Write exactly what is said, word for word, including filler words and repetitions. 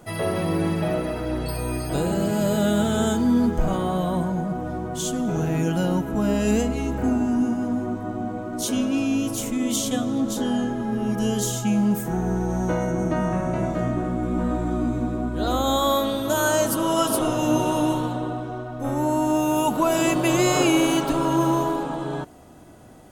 奔跑是为了回顾汲取相知的幸福，让爱做主，不会迷途。